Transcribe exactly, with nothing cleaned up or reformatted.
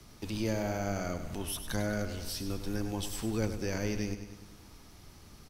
Quería buscar si no tenemos fugas de aire.